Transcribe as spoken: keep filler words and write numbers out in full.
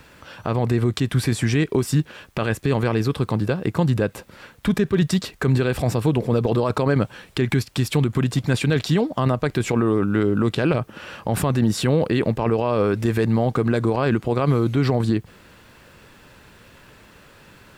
avant d'évoquer tous ces sujets, aussi par respect envers les autres candidats et candidates. Tout est politique, comme dirait France Info, donc on abordera quand même quelques questions de politique nationale qui ont un impact sur le, le local en fin d'émission, et on parlera d'événements comme l'Agora et le programme de janvier.